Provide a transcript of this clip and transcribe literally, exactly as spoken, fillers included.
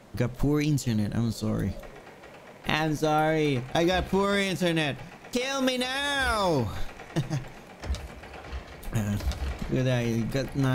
Got poor internet. I'm sorry. I'm sorry. I got poor internet. Kill me now. uh, good. I got nine.